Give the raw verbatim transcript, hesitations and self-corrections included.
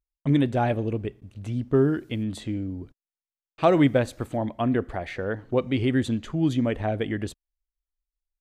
I'm going to dive a little bit deeper into how do we best perform under pressure, what behaviors and tools you might have at your disposal